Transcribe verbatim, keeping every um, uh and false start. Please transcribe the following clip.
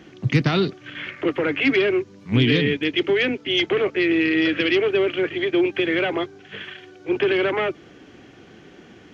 ¿Qué tal? Pues por aquí bien. Muy bien. De, de tiempo bien. Y bueno, eh, deberíamos de haber recibido un telegrama. Un telegrama